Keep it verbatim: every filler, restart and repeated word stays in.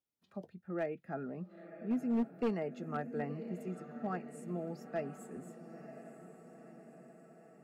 Poppy Parade colouring, using the thin edge of my blend because these are quite small spaces.